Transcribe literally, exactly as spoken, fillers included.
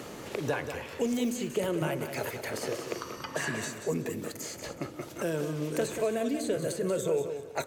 Danke. Und nehmen Sie gern meine Kaffeetasse. Sie ist unbenutzt. ähm, das Fräulein Lisa, das immer so